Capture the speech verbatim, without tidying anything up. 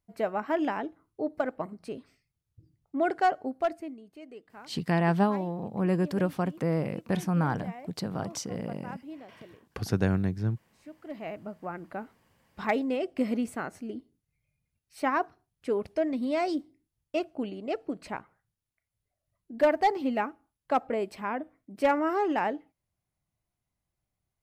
जवाहरलाल ऊपर पहुंचे. Și care avea o, o legătură foarte personală cu ceva ce... Poți să dai un exemplu? शुक्र है भगवान का. भाई ने गहरी सांस ली. साहब चोट तो नहीं आई? एक कुली ने पूछा. गर्दन हिला, कपड़े झाड़ जवाहरलाल